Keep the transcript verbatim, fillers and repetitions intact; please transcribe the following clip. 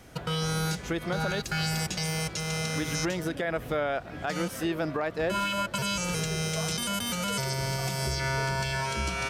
treatment on it, which brings a kind of uh, aggressive and bright edge.